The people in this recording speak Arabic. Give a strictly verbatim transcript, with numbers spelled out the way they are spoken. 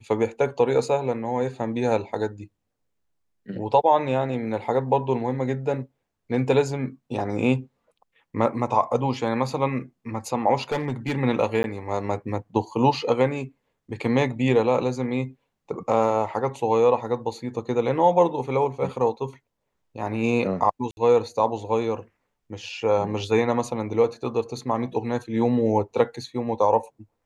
فبيحتاج طريقة سهلة إن هو يفهم بيها الحاجات دي. مم. وطبعا يعني من الحاجات برضو المهمة جدا إن أنت لازم يعني إيه ما, ما تعقدوش. يعني مثلا ما تسمعوش كم كبير من الأغاني، ما, ما, ما تدخلوش أغاني بكمية كبيرة، لا لازم إيه تبقى حاجات صغيرة، حاجات بسيطة كده، لأن هو برضو في الأول في مم. الآخر هو طفل. يعني إيه اه. عقله صغير، استيعابه صغير. مش مم. مش زينا مثلا دلوقتي تقدر تسمع مية أغنية في اليوم وتركز فيهم وتعرفهم.